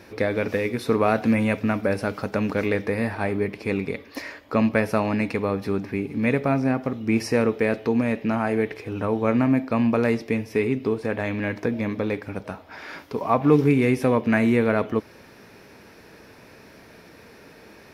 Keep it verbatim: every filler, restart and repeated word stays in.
क्या करते हैं कि शुरुआत में ही अपना पैसा ख़त्म कर लेते हैं हाई बेट खेल के। कम पैसा होने के बावजूद भी मेरे पास यहाँ पर बीस हज़ार रुपया, तो मैं इतना हाई बेट खेल रहा हूँ, वरना मैं कम वाला स्पिन से ही दो से ढाई मिनट तक गेम प्ले करता। तो आप लोग भी यही सब अपनाइए। अगर आप लोग